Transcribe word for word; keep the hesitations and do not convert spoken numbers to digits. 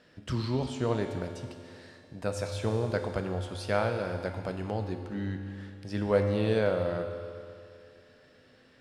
Toujours sur les thématiques d'insertion, d'accompagnement social, d'accompagnement des plus éloignés, euh,